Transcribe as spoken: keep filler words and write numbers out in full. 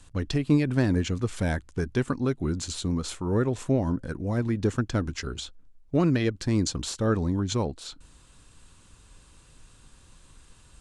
by taking advantage of the fact that different liquids assume a spheroidal form at widely different temperatures. One may obtain some startling results.